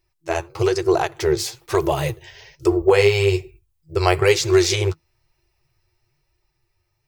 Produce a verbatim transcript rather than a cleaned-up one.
that political actors provide, the way the migration regime